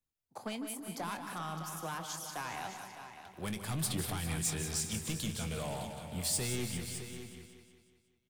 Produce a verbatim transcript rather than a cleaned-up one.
Quince.com slash style. When it comes to your finances, you think you've done it all. You've saved, you've